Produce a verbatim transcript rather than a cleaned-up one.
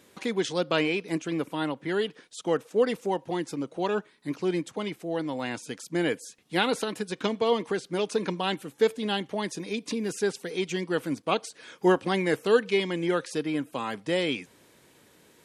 which led by eight entering the final period, scored forty-four points in the quarter, including twenty-four in the last six minutes. Giannis Antetokounmpo and Chris Middleton combined for fifty-nine points and eighteen assists for Adrian Griffin's Bucks, who are playing their third game in New York City in five days.